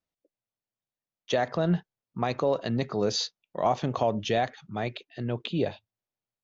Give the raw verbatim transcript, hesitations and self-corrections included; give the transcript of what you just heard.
Jacqueline, Michael and Nicholas were often called Jack, Mike and Nokia.